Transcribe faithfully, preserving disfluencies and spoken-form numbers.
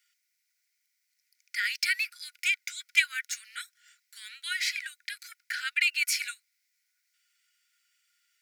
Titanic অবধি ডুব দেওয়ার জন্য কম বয়সী লোকটা খুব ঘাবড়ে গেছিল।